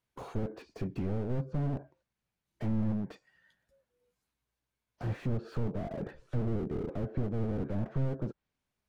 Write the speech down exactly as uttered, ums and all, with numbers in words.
equipped to deal with that, and I feel so bad. I really do. I feel really, really bad for her, because